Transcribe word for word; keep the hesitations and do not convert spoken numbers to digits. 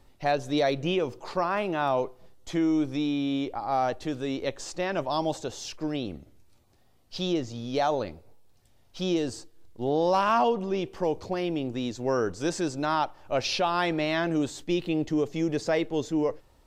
has the idea of crying out to the, uh, to the extent of almost a scream. He is yelling. He is loudly proclaiming these words. This is not a shy man who is speaking to a few disciples who are,